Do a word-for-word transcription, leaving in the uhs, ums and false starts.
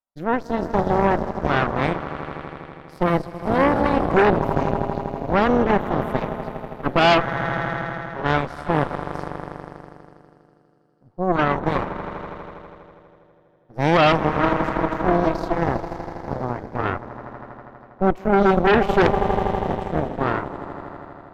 Versus the Lord Yahweh says really good things, wonderful things about my servants. Who are they? They are the ones who truly serve the Lord God, who truly worship the true God.